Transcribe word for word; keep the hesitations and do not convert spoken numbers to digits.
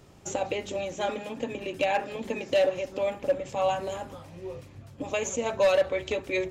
saber de um exame, nunca me ligaram, nunca me deram retorno para me falar nada. Não vai ser agora, porque eu perdi